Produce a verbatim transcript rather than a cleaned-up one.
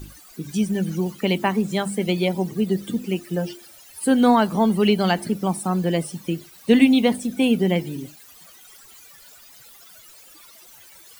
Les dix-neuf jours que les Parisiens s'éveillèrent au bruit de toutes les cloches, sonnant à grande volée dans la triple enceinte de la cité, de l'université et de la ville.